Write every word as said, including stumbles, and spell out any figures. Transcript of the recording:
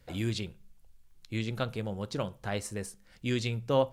友人。友人関係ももちろん大切です。友人と